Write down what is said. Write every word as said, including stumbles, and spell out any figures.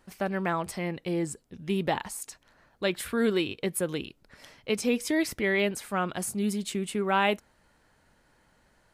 Thunder Mountain is the best. Like, truly, it's elite. It takes your experience from a snoozy choo-choo ride